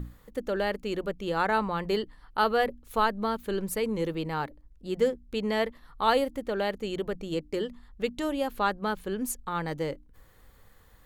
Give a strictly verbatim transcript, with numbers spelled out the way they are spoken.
ஆயிரத்து தொள்ளாயிரத்து இருபத்தி ஆறாம் ஆண்டில் அவர் ஃபாத்மா ஃபிலிம்ஸை நிறுவினார், இது பின்னர் ஆயிரத்து தொள்ளாயிரத்து இருபத்தி எட்டில் விக்டோரியா-ஃபாத்மா ஃபிலிம்ஸ் ஆனது.